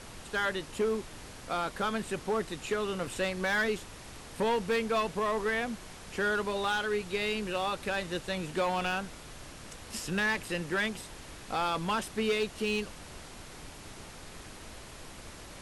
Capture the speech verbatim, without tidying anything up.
started to uh, come and support the Children of Saint Mary's. Full bingo program, charitable lottery games, all kinds of things going on. Snacks and drinks. Uh, must be eighteen